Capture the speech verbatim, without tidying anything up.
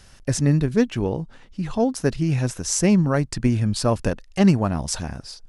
As an individual, he holds that he has the same right to be himself that anyone else has.